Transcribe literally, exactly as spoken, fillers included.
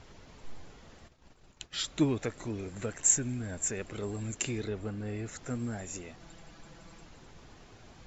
Что такое вакцинация, пролонгированная эвтаназия?